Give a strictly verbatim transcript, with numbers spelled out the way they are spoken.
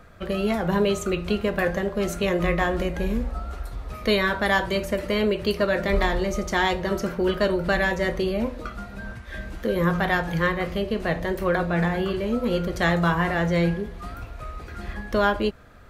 गई है। अब हम इस मिट्टी के बर्तन को इसके अंदर डाल देते हैं। तो यहाँ पर आप देख सकते हैं मिट्टी का बर्तन डालने से चाय एकदम से फूल कर ऊपर आ जाती है। तो यहाँ पर आप ध्यान रखें कि बर्तन थोड़ा बड़ा ही लें, नहीं तो चाय बाहर आ जाएगी। तो आप